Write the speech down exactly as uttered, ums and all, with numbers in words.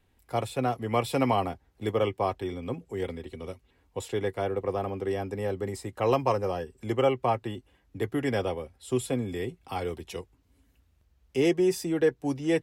കർശന വിമർശനമാണ് ലിബറൽ പാർട്ടിയിൽ നിന്നും ഉയർന്നിരിക്കുന്നത്. ഓസ്ട്രേലിയക്കാരുടെ പ്രധാനമന്ത്രി ആന്റണി അൽബനീസി കള്ളം പറഞ്ഞതായി ലിബറൽ പാർട്ടി ഡെപ്യൂട്ടി നേതാവ് സൂസൻ ലേ ആരോപിച്ചു. എ ബി സിയുടെ പുതിയ